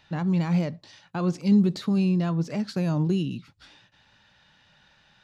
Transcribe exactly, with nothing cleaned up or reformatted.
I mean, I had I was in between. I was actually on leave.